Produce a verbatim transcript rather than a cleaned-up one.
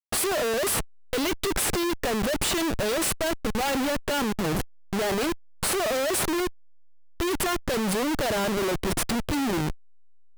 से electricity consumption तक वारिया कम है, यानी सो में तीसरा कंज्यूम करान इलेक्ट्रिसिटी की